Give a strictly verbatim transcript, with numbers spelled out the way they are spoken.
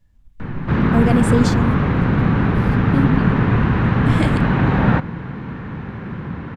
Organization.